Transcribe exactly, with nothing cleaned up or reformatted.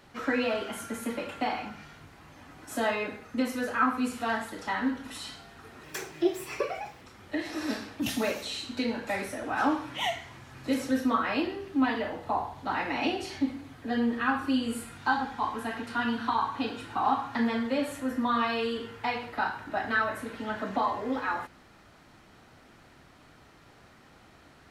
create a specific thing. So this was Alfie's first attempt, which didn't go so well. This was mine, my little pot that I made. Then Alfie's other pot was like a tiny heart pinch pot, and then this was my egg cup, but now it's looking like a bowl. Alfie.